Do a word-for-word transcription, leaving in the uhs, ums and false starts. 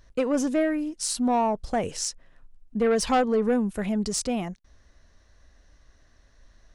It was a very small place. There was hardly room for him to stand.